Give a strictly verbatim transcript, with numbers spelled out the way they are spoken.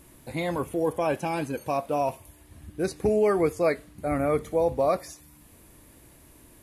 a hammer four or five times and it popped off. This pooler was like, I don't know, twelve bucks.